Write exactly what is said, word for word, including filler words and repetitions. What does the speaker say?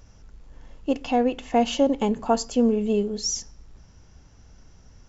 It carried fashion and costume reviews.